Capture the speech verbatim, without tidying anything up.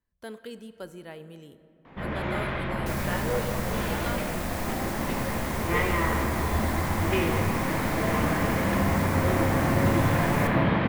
تنقیدی پذیرائی ملی اور